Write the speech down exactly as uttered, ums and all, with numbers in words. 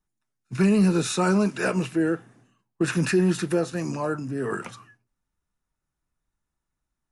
The painting has a silent atmosphere which continues to fascinate modern viewers.